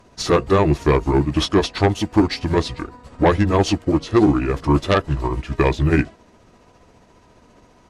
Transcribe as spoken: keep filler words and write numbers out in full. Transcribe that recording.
sat down with Favreau to discuss Trump's approach to messaging, why he now supports Hillary after attacking her in two thousand eight.